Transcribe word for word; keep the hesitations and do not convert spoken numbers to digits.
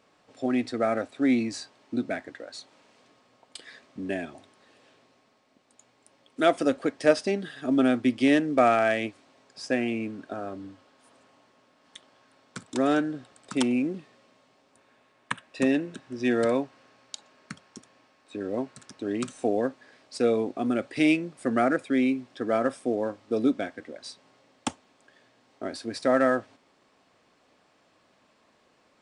pointing to router three's loopback address. Now, now for the quick testing, I'm going to begin by saying um, run ping ten dot zero dot zero dot three dot four. So I'm going to ping from router three to router four the loopback address. Alright, so we start our